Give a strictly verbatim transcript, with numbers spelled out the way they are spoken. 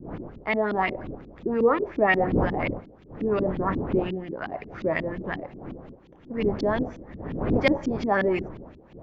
And then, like, we weren't friends, like, we were not being, like, friends, like, we just, we just see each other